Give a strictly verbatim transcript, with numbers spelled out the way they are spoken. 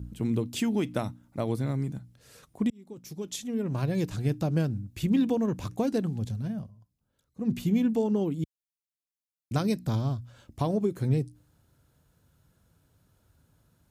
좀 더 키우고 있다라고 생각합니다. 그리고 주거 침해를 만약에 당했다면 비밀번호를 바꿔야 되는 거잖아요. 그럼 비밀번호 당했다. 방호복이 굉장히